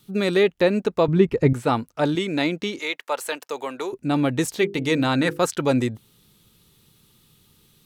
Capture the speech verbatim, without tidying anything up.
ಮೇಲೆ tenth public exam ಅಲ್ಲಿ ninety eight percent ತಗೊಂಡು ನಮ್ಮ ಡಿಸ್ಟ್ರಿಕ್ಟಿಗೆ ನಾನೇ ಫಸ್ಟ್ ಬಂದಿದ್ದು.